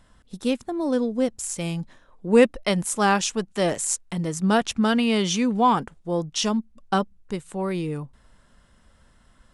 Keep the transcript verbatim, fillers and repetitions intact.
He gave them a little whip, saying, "Whip and slash with this, and as much money as you want will jump up before you."